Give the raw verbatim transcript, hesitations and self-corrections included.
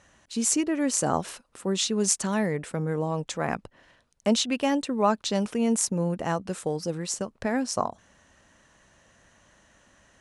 She seated herself, for she was tired from her long tramp, and she began to rock gently and smooth out the folds of her silk parasol.